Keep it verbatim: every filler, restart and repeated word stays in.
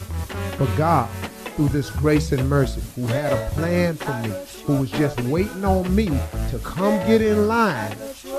But God, through this grace and mercy, who had a plan for me, who was just waiting on me to come get in line